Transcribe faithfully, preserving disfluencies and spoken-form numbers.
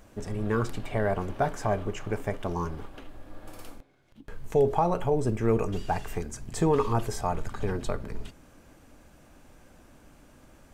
any nasty tear out on the backside which would affect alignment. Four pilot holes are drilled on the back fence, two on either side of the clearance opening.